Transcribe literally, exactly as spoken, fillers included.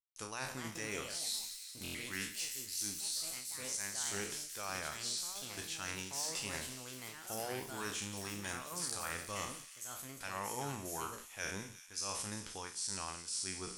The Latin Deus, in Greek Zeus, Sanskrit Daios, the Chinese Tian, all originally meant sky above. At our own word, heaven is often employed synonymously with